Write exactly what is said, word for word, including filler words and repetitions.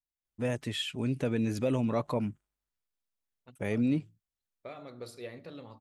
بعتش وانت بالنسبة لهم رقم. فاهمني. فاهمك، بس يعني انت اللي